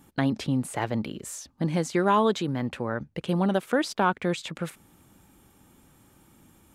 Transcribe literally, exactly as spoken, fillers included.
nineteen seventies, when his urology mentor became one of the first doctors to perform